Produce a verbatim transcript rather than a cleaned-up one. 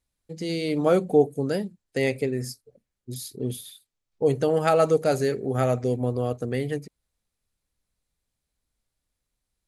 A gente moe o coco, né? Tem aqueles. Os, os- Ou então o ralador caseiro, o ralador manual também, a gente.